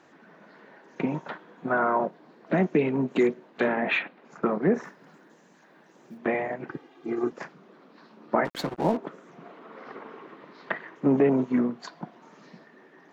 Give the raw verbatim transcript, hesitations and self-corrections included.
Okay, now type in get dash service, then use pipe support, and then use